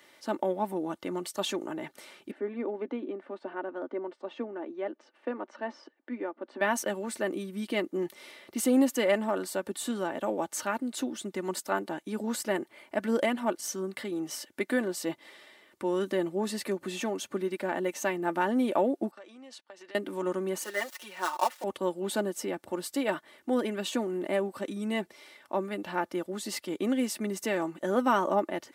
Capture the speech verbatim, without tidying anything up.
som overvåger demonstrationerne. Ifølge O V D-info så har der været demonstrationer i alt femogtres byer på tværs af Rusland i weekenden. De seneste anholdelser betyder, at over tretten tusind demonstranter i Rusland er blevet anholdt siden krigens begyndelse. Både den russiske oppositionspolitiker Alexej Navalny og Ukraines præsident Volodymyr Zelensky har opfordret russerne til at protestere mod invasionen af Ukraine. Omvendt har det russiske indrigsministerium advaret om, at